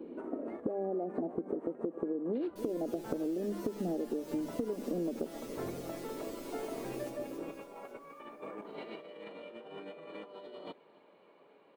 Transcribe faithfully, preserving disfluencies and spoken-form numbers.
Jag läser en artikel på C T V News skriven av Bertan Lindqvist som har rubriken Killing in the Book.